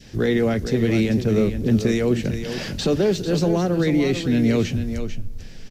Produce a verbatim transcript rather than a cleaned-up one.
radioactivity into the into the ocean. So there's there's a lot of radiation in the ocean.